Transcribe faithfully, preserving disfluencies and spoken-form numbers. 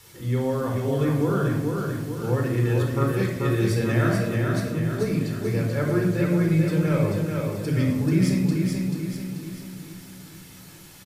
Your holy word, Lord, it is perfect, it is inerrant, it is complete. We have everything we need to know to be pleasing to you.